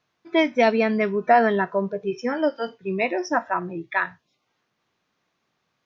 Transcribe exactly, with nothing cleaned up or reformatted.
Ya habían debutado en la competición los dos primeros afroamericanos.